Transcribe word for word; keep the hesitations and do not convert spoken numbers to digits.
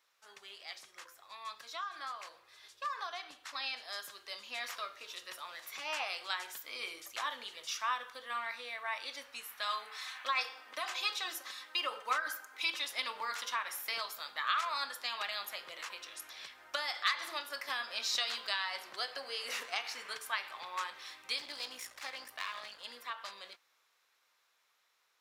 The wig actually looks on, cause y'all know, y'all know they be playing us with them hair store pictures that's on the tag. Like, sis, y'all didn't even try to put it on her hair, right? It just be so, like, them pictures be the worst pictures in the world to try to sell something. I don't understand why they don't take better pictures. But I just wanted to come and show you guys what the wig actually looks like on. Didn't do any cutting, styling, any type of manipulation.